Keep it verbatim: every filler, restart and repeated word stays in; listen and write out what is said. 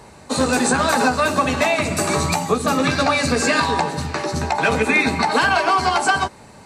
Los organizadores de todo el comité, un saludito muy especial. Claro que sí. Claro, vamos avanzando.